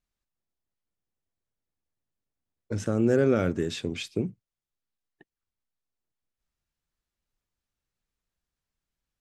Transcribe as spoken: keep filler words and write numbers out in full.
E sen nerelerde yaşamıştın?